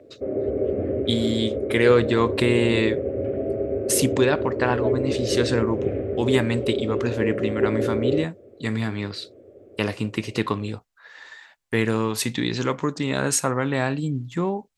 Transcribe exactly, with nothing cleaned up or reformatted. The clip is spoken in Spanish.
Y creo yo que si puede aportar algo beneficioso al grupo, obviamente iba a preferir primero a mi familia y a mis amigos y a la gente que esté conmigo. Pero si tuviese la oportunidad de salvarle a alguien, yo